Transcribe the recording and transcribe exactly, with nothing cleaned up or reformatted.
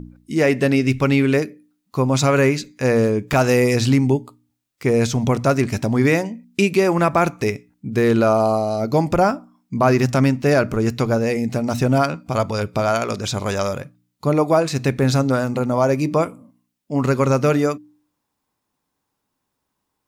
Y ahí tenéis disponible, como sabréis, el K D Slimbook, que es un portátil que está muy bien y que una parte de la compra va directamente al proyecto K D Internacional para poder pagar a los desarrolladores. Con lo cual, si estáis pensando en renovar equipos, un recordatorio